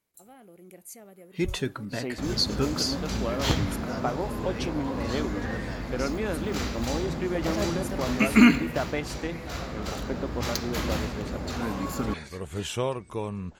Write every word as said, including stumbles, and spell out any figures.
He took back his books. Pagó ocho millones de euros, pero el mío es libre. Como hoy escribe John Muller, cuando alguien grita peste, el respeto por las libertades desaparece. Profesor con